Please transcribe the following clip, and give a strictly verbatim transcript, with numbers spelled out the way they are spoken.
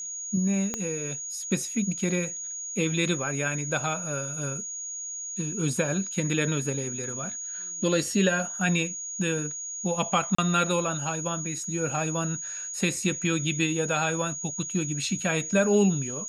ne e, spesifik bir kere evleri var. Yani daha e, e, özel, kendilerine özel evleri var. Hı hı. Dolayısıyla hani e, bu apartmanlarda olan hayvan besliyor, hayvan ses yapıyor gibi ya da hayvan kokutuyor gibi şikayetler olmuyor.